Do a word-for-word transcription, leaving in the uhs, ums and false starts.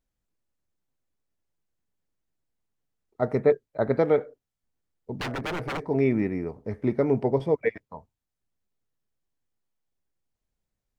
¿A qué te, a qué te, re- a qué te refieres con híbrido? Explícame un poco sobre eso.